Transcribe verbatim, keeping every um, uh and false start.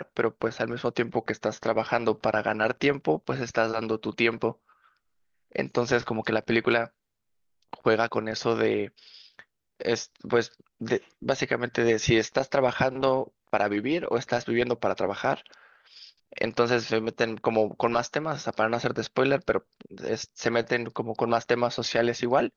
pero pues al mismo tiempo que estás trabajando para ganar tiempo, pues estás dando tu tiempo. Entonces como que la película juega con eso de, es, pues de, básicamente de si estás trabajando para vivir o estás viviendo para trabajar. Entonces se meten como con más temas, o sea, para no hacerte spoiler, pero es- se meten como con más temas sociales igual.